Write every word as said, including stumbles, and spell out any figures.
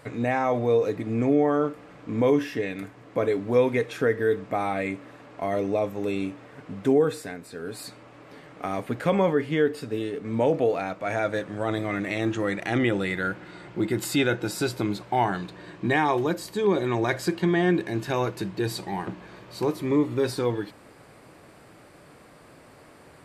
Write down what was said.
now will ignore motion, but it will get triggered by our lovely door sensors. Uh, if we come over here to the mobile app, I have it running on an Android emulator, we can see that the system's armed. Now let's do an Alexa command and tell it to disarm. So let's move this over.